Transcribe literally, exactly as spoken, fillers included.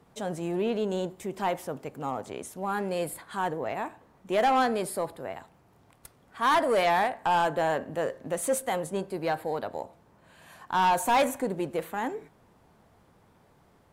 You really need two types of technologies. One is hardware, the other one is software. Hardware, uh, the, the, the systems need to be affordable. Uh, size could be different.